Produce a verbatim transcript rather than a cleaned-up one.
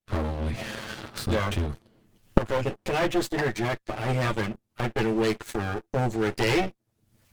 Probably. So yeah. Too. Okay. Can I just interject? I haven't. I've been awake for over a day,